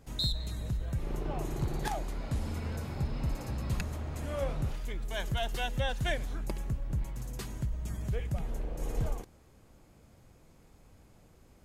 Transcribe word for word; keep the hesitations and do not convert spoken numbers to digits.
Finish, fast, fast, fast, fast, finish. Big body.